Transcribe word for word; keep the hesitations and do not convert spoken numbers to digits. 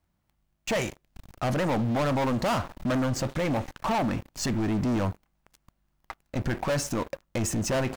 Cioè, avremo buona volontà, ma non sapremo come seguire Dio. E per questo è essenziale